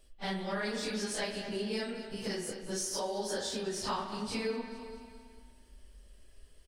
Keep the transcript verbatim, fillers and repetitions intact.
and learning she was a psychic medium because the souls that she was talking to